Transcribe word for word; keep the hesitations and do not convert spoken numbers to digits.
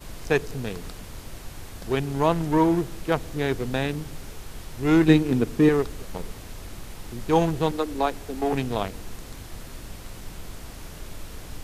said to me, when Ron rules justly over men, ruling in the fear of God, he dawns on them like the morning light.